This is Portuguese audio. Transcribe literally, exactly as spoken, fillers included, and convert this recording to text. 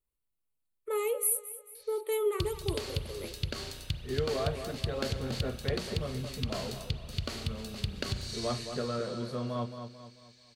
Mas não tenho nada contra também. Eu acho que ela canta pessimamente mal. Não, eu acho que ela usa uma